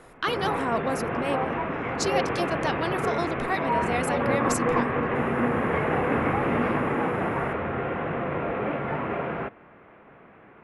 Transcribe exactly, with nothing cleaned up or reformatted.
I know how it was with Mabel. She had to give up that wonderful old apartment of theirs on Gramercy Park.